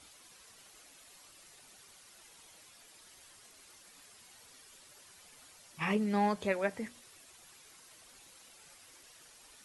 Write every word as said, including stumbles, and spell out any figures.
Ay, no, qué aguacate